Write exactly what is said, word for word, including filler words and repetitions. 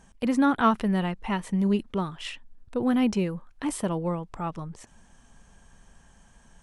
It is not often that I pass Nuit Blanche, but when I do, I settle world problems.